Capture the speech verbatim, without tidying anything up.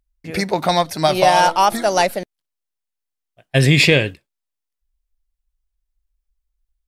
People come up to my yeah, father. Yeah, off people, the life and as he should.